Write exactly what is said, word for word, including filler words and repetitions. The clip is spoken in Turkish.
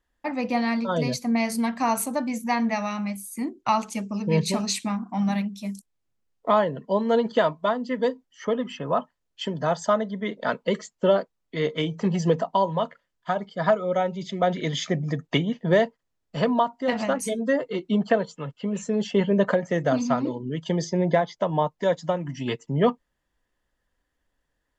ve genellikle Aynen. işte mezuna kalsa da bizden devam etsin. Altyapılı Hı bir hı. çalışma onlarınki. Aynen. Onlarınki yani bence ve şöyle bir şey var. Şimdi dershane gibi yani ekstra e, eğitim hizmeti almak her her öğrenci için bence erişilebilir değil ve hem maddi açıdan Evet. hem de e, imkan açısından. Kimisinin şehrinde kaliteli Hı dershane hı. olmuyor. Kimisinin gerçekten maddi açıdan gücü yetmiyor.